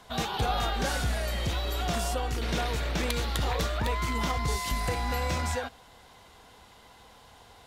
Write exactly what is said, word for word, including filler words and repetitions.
Cause on the low, being cold make you humble. Keep their names in